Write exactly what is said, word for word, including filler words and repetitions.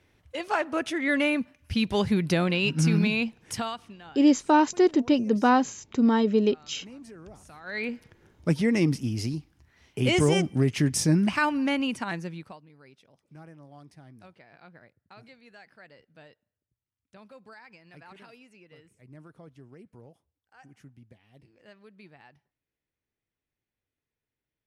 If I butcher your name, people who donate to me, tough nuts. It is faster to take the bus to my village. Sorry. Like your name's easy. April Richardson. How many times have you called me Rachel? Not in a long time. Though. Okay, okay. I'll give you that credit, but don't go bragging about how easy it is. I never called you Rapril, uh, which would be bad. That would be bad.